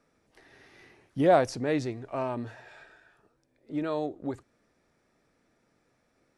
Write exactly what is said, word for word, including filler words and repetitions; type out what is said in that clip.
Yeah, it's amazing. Um, you know, with